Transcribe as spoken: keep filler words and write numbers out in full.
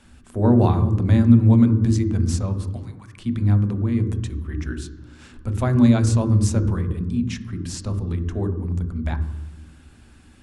For a while, the man and woman busied themselves only with keeping out of the way of the two creatures, but finally I saw them separate and each creep stealthily toward one of the combatants.